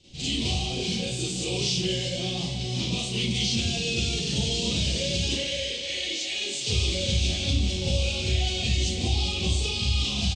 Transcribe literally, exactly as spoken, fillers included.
Die Wahl, es ist so schwer. Was bringt die schnelle Krone her? Geh ich ins Dschungelcamp oder werde ich Pornostar?